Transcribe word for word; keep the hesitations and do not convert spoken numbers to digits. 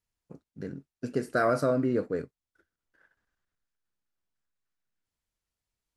del, el que está basado en videojuego.